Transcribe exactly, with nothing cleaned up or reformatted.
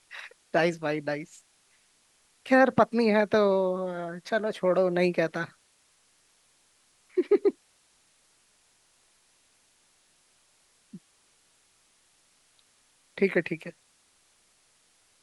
Nice भाई nice. खैर पत्नी है तो अ, चलो छोड़ो, नहीं कहता। ठीक है ठीक है।